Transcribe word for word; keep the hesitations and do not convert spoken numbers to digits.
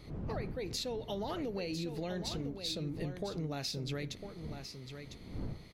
All right, great. So along the way, you've learned some some important lessons, right? Important lessons, right?